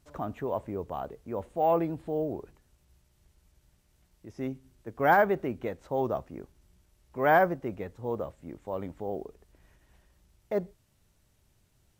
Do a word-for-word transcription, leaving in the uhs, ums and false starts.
control of your body. You're falling forward. You see, the gravity gets hold of you. Gravity gets hold of you, falling forward. It